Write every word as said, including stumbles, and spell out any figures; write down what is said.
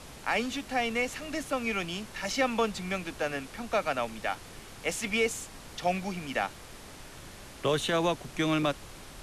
아인슈타인의 상대성 이론이 다시 한번 증명됐다는 평가가 나옵니다. 에스비에스 정구희입니다. 러시아와 국경을 맞